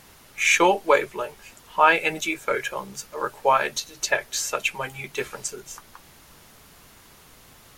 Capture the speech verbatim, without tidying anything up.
Short wavelength, high-energy photons are required to detect such minute differences.